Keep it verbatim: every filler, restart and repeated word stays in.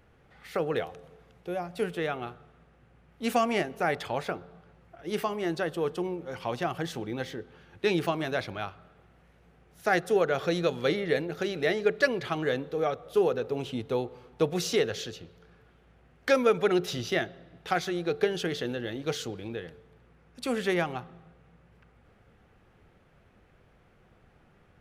受不了，对啊，就是这样啊。一方面在朝圣，一方面在做中好像很属灵的事，另一方面在什么呀？在做着和一个为人和连一个正常人都要做的东西都都不屑的事情，根本不能体现他是一个跟随神的人，一个属灵的人，就是这样啊。